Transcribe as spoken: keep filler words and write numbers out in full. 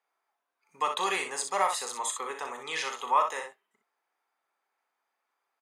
Баторій не збирався з московитами ні жартувати,